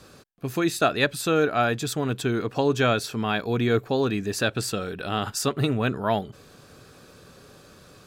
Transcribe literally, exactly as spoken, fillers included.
Before you start the episode, I just wanted to apologize for my audio quality this episode. Uh, something went wrong.